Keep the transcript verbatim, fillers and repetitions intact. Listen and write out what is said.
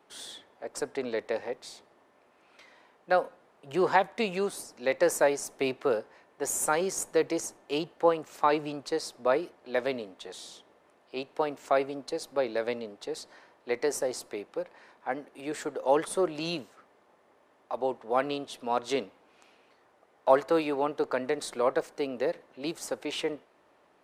except in letterheads. Now, you have to use letter size paper, the size that is eight point five inches by eleven inches, eight point five inches by eleven inches letter size paper, and you should also leave about one inch margin. Although you want to condense lot of thing there, leave sufficient